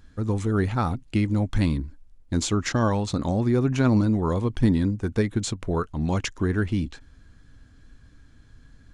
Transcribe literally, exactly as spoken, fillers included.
though very hot, gave no pain, and Sir Charles and all the other gentlemen were of opinion that they could support a much greater heat.